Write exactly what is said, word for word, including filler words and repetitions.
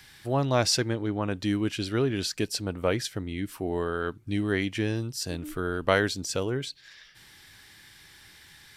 One last segment we want to do, which is really just get some advice from you for newer agents and for buyers and sellers.